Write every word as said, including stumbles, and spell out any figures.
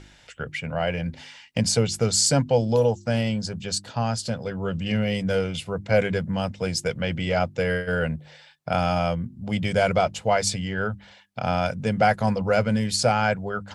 subscription, right? And and so it's those simple little things of just constantly reviewing those repetitive monthlies that may be out there. And um, we do that about twice a year. Uh, then back on the revenue side, we're